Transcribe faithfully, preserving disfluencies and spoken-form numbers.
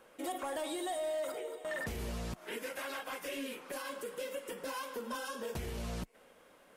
படையிலே இது தளபதி.